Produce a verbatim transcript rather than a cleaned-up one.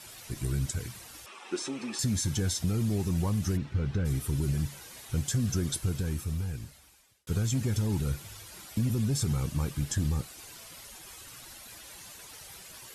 at your intake. The C D C suggests no more than one drink per day for women and two drinks per day for men. But as you get older, even this amount might be too much.